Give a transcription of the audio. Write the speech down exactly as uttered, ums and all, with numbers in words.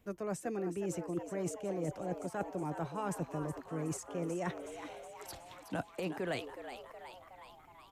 No tulla semmoinen biisi kuin Grace Kelly, että oletko sattumalta haastatellut Grace Kellyä? No en kyllä.